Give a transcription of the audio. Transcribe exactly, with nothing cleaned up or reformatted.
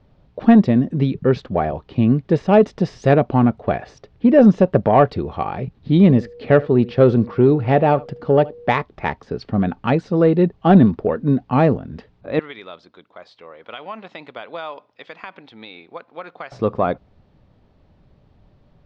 Quentin, the erstwhile king, decides to set upon a quest. He doesn't set the bar too high. He and his carefully chosen crew head out to collect back taxes from an isolated, unimportant island. Everybody loves a good quest story, but I wanted to think about, well, if it happened to me, what, what did quests look like?